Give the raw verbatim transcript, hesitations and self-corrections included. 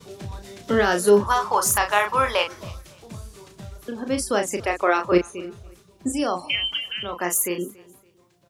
ৰাজহুৱা শৌচাগাৰবোৰ লেতেৰাভাৱে চোৱা চিতা কৰা হৈছিল, যি অসম্পূৰ্ণ আছিল।